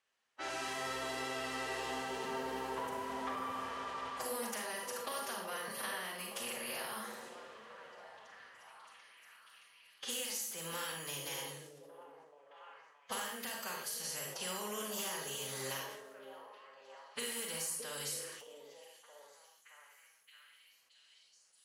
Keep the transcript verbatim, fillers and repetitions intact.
Kuuntelet Otavan äänikirjaa. Kirsti Manninen. Panda-kaksoset joulun jäljillä. yhdestoista.